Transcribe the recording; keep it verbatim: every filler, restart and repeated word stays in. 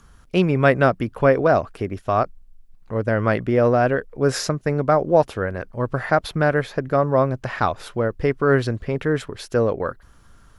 Amy might not be quite well, Katie thought. Or there might be a letter with something about Walter in it, or perhaps matters had gone wrong at the house, where paperers and painters were still at work.